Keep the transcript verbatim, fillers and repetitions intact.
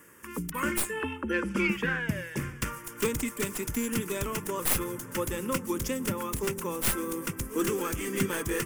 Let's go jam. twenty twenty-three they rob us so, but they no go change our focus so. Oluwa give me my baby.